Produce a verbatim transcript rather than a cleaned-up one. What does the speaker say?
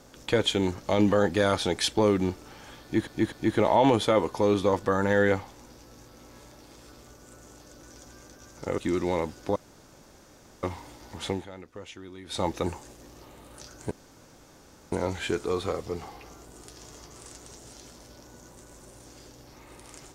catching unburnt gas and exploding. You, you, you can almost have a closed off burn area. You would want to or some kind of pressure relief something. Yeah, shit does happen.